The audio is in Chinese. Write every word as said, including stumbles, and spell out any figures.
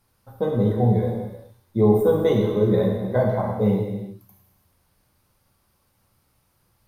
分梅公园有分倍河原主战场分。